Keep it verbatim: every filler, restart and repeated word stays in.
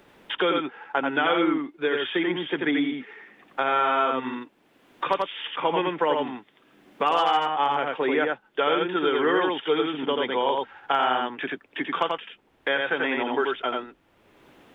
school, and now there seems to be um, cuts coming from Ballaclia down to the rural schools in Donegal um, to, to cut S N A numbers, and